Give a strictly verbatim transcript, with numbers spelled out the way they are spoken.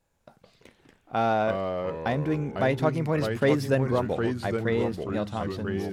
Uh, uh, I'm doing my I'm talking doing, point is praise then grumble. Praise I then praised grumble. Neil Thompson's